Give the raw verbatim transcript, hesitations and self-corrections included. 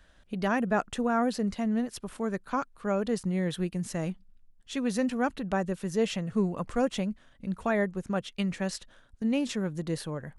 He died about two hours and ten minutes before the cock crowed, as near as we can say." She was interrupted by the physician, who, approaching, inquired with much interest the nature of the disorder.